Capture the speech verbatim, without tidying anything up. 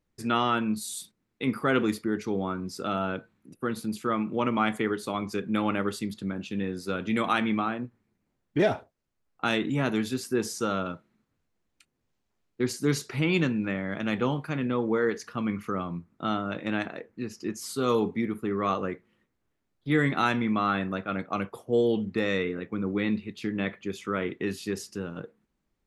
non incredibly spiritual ones. Uh, for instance, from one of my favorite songs that no one ever seems to mention is, uh, do you know "I Me Mine"? Yeah. I yeah. There's just this. Uh, there's there's pain in there, and I don't kind of know where it's coming from. Uh, and I, I just it's so beautifully wrought. Like hearing "I Me Mine" like on a on a cold day, like when the wind hits your neck just right, is just uh,